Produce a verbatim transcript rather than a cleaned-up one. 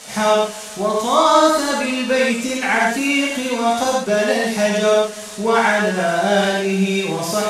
وطاف بالبيت العتيق وقبل الحجر وعلى آله وصحبه